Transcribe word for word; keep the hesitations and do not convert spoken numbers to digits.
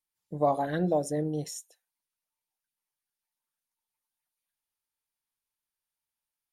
واقعا لازم نیست.